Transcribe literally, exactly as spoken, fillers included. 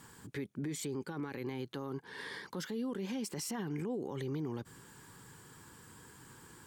Pyt-Bysin kamarineitoon, koska juuri heistä Saint Loup oli minulle